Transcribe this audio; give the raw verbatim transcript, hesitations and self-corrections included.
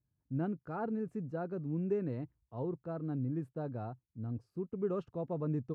ನನ್ನ ಕಾರ್ ನಿಲ್ಸಿದ್ ಜಾಗದ ಮುಂದೆನೇ ಅವ್ರ್ ಕಾರ್ನ ನಿಲ್ಲಿಸ್ದಾಗ ನಂಗ್ ಸುಟ್ಬಿಡೋಷ್ಟ್ ಕೋಪ ಬಂದಿತ್ತು.